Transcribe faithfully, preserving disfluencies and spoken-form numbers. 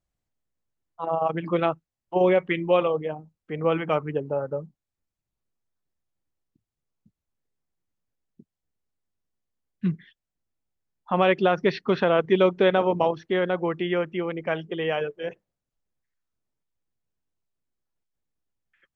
हाँ बिल्कुल हाँ। वो हो गया, पिनबॉल हो गया। पिनबॉल भी काफी चलता था। तो हमारे क्लास के कुछ शरारती लोग तो है ना, वो माउस के है ना गोटी जो होती है वो निकाल के ले आ जाते हैं।